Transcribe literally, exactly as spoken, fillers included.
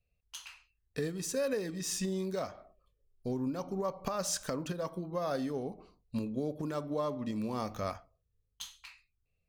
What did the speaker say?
Ebiseera ebisinga olunaku lwa Paasika lutera kubaayo mu Gwokuna gwa buli mwaka.